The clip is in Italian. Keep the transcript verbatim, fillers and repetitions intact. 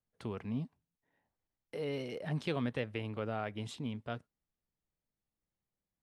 turni. E anch'io come te vengo da Genshin Impact.